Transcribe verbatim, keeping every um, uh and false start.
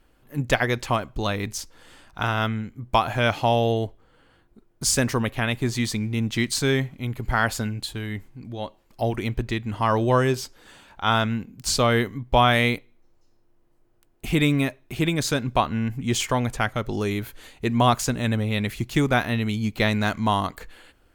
dagger type blades. Um, but her whole central mechanic is using ninjutsu in comparison to what old Impa did in Hyrule Warriors. Um, so by hitting hitting a certain button, your strong attack, I believe, it marks an enemy, and if you kill that enemy, you gain that mark.